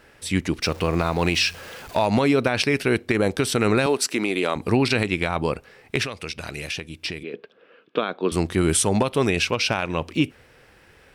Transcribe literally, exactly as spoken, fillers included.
YouTube csatornámon is. A mai adás létrejöttében köszönöm Lehoczky Miriam, Rózsahegyi Gábor és Lantos Dániel segítségét. Találkozunk jövő szombaton és vasárnap itt